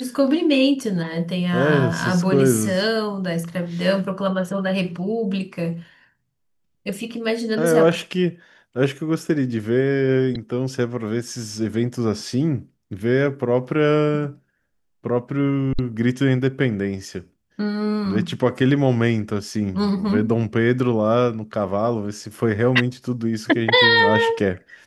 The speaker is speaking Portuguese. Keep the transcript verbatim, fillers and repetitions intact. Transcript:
descobrimento, né? Tem É, a, a essas coisas. abolição da escravidão, proclamação da República. Eu fico imaginando É, se eu a... acho que eu acho que eu gostaria de ver, então, se é para ver esses eventos assim, ver a própria próprio grito de independência. Ver Hum, tipo aquele momento assim, ver uhum. Dom Pedro lá no cavalo, ver se foi realmente tudo isso que a gente acha que é.